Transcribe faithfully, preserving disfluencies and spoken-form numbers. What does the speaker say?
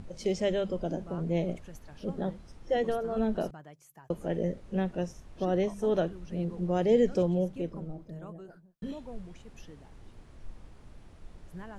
駐車場とかだったんで、駐車場のなんかとかでなんかバレそうだ、バレると思うけどなと思いながら。